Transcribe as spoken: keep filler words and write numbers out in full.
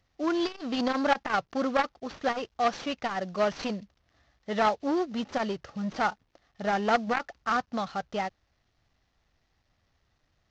उनले विनम्रतापूर्वक उसलाई अस्वीकार गर्छिन् र ऊ विचलित हुन्छ र लगभग आत्महत्या